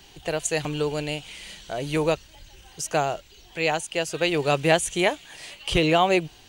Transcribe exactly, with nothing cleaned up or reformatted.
की तरफ से हम लोगों ने योगा उसका प्रयास किया, सुबह योगाभ्यास किया। खेलगांव एक